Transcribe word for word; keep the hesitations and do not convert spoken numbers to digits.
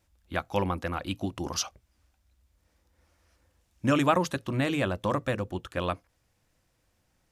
ja kolmantena ikuturso. Ne oli varustettu neljällä torpedoputkella